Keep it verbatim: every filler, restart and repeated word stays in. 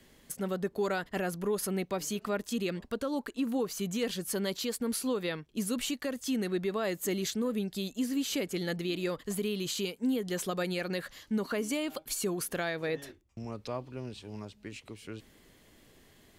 декора, разбросанный по всей квартире. Потолок и вовсе держится на честном слове. Из общей картины выбивается лишь новенький извещатель над дверью. Зрелище не для слабонервных, но хозяев все устраивает. Мы отапливаемся, у нас печка все.